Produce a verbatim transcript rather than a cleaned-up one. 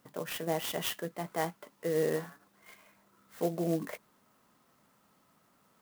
verses kötetet ö, fogunk